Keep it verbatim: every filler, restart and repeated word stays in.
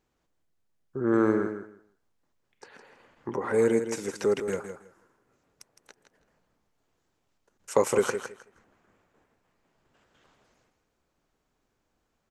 مم. بحيرة فيكتوريا في أفريقيا.